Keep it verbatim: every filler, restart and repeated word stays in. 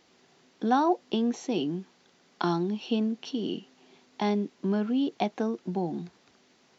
Low Ing Sing Ang Hin Kee and Marie Ethel Bong